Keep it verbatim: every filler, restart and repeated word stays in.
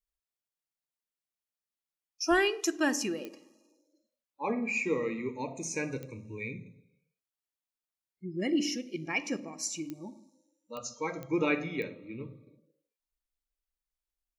Trying to persuade. Are you sure you ought to send that complaint? You really should invite your boss, you know. That's quite a good idea, you know.